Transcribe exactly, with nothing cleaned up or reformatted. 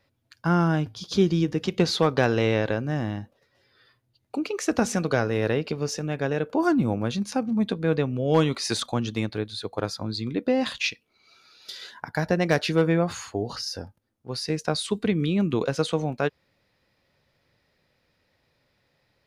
Ai, que querida, que pessoa galera, né? Com quem que você tá sendo galera aí que você não é galera porra nenhuma? A gente sabe muito bem o demônio que se esconde dentro aí do seu coraçãozinho. Liberte. A carta negativa veio à força. Você está suprimindo essa sua vontade